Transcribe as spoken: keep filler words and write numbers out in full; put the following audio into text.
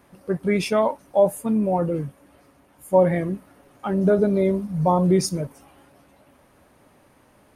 Patricia often modeled for him under the name Bambi Smith.